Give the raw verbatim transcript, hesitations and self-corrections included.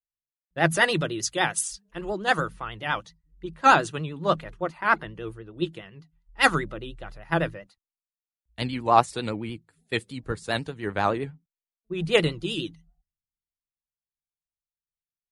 That's anybody's guess, and we'll never find out, because when you look at what happened over the weekend, everybody got ahead of it. And you lost in a week fifty percent of your value? We did indeed.